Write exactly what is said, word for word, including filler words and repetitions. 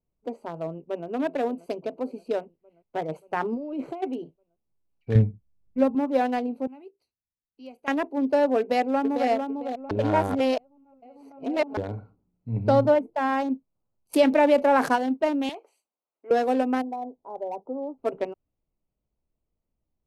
a dónde, bueno, no me preguntes en qué posición, pero está muy heavy. Sí. Lo movieron al Infonavit y están a punto de volverlo a mover. A moverlo a ya. Ya. Uh-huh. Todo está en, siempre había trabajado en Pemex, luego lo mandan a Veracruz porque no